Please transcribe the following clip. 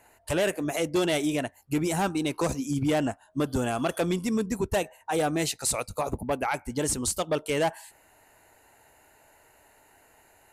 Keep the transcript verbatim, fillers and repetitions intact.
kaleerka maxay doonayaan iyagana gabi ahaan inay kooxda iibiyana ma doonayaan marka mindi mindi ku taag ayaa meesha ka socota kooxda kubadda cagta Chelsea mustaqbalkeeda